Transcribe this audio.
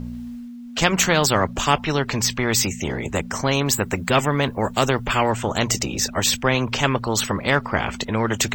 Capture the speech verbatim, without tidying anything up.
Chemtrails are a popular conspiracy theory that claims that the government or other powerful entities are spraying chemicals from aircraft in order to